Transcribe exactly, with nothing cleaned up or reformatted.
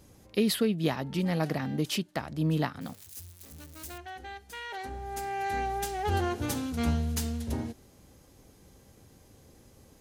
e i suoi viaggi nella grande città di Milano.